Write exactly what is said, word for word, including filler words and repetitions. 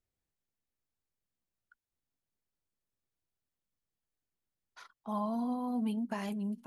哦，明白明